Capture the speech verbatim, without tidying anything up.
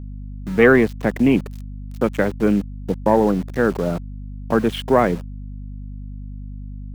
Various techniques, such as in the following paragraph, are described.